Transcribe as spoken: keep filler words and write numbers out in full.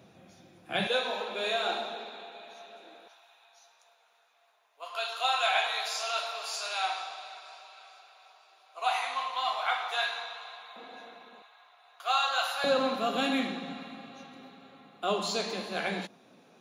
علمه البيان. وقد قال عليه الصلاة والسلام: رحم الله عبدا قال خيرا فغنم أو سكت عنه.